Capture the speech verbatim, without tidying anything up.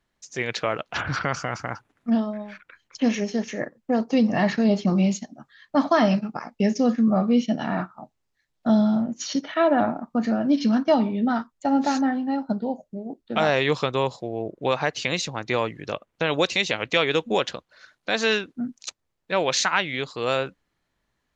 自行车的。嗯，确实确实，这对你来说也挺危险的。那换一个吧，别做这么危险的爱好。嗯，其他的或者你喜欢钓鱼吗？加拿大那儿应该有很多湖，对吧？哎，有很多湖，我还挺喜欢钓鱼的，但是我挺享受钓鱼的过程。但是嗯，让我杀鱼和